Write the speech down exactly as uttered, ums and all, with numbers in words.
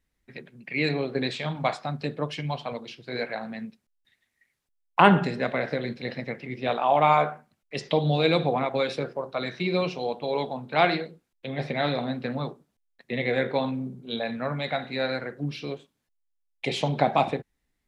riesgos de lesión bastante próximos a lo que sucede realmente. Antes de aparecer la inteligencia artificial. Ahora estos modelos pues, van a poder ser fortalecidos o todo lo contrario en un escenario totalmente nuevo. Que tiene que ver con la enorme cantidad de recursos que son capaces